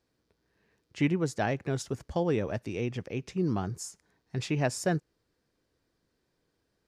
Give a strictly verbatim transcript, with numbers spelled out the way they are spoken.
Judy was diagnosed with polio at the age of eighteen months, and she has since